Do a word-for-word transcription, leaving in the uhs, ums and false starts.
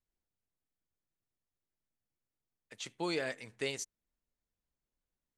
É tipo, é, intenso.